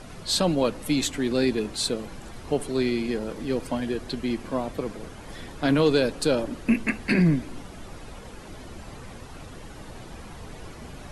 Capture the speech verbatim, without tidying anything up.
somewhat feast related, so hopefully uh, you'll find it to be profitable. I know that uh,